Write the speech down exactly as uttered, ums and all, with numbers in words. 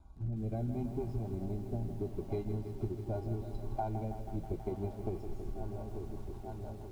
Generalmente se alimentan de pequeños crustáceos, algas y pequeños peces.